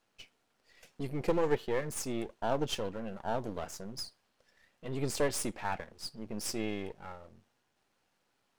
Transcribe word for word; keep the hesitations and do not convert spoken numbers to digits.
You can come over here and see all the children and all the lessons, and you can start to see patterns. You can see um,